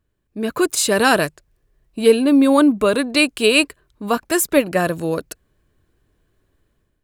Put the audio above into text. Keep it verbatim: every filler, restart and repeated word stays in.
مےٚ کھوٚت شرارت ییٚلہ نہٕ میون برتھ ڈے کیک وقتس پیٹھ گرٕ ووت۔